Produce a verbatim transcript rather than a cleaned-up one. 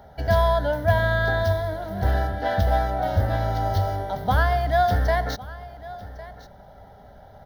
all around. A vital touch.